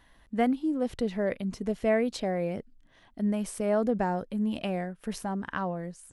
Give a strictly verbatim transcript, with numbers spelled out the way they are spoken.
Then he lifted her into the fairy chariot, and they sailed about in the air for some hours.